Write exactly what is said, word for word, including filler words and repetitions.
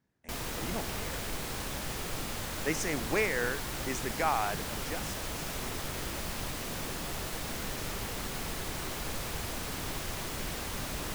And you don't care. They say, where is the God of justice?